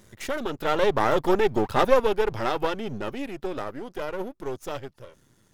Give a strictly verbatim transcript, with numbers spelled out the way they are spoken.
શિક્ષણ મંત્રાલય બાળકોને ગોખાવ્યા વગર ભણાવવાની નવી રીતો લાવ્યું ત્યારે હું પ્રોત્સાહિત થયો.